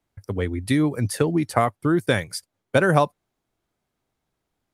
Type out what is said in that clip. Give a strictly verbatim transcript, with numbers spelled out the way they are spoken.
the way we do until we talk through things. BetterHelp